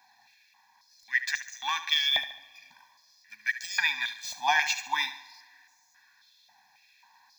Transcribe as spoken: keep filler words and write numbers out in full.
We took a look at it the beginning of last week.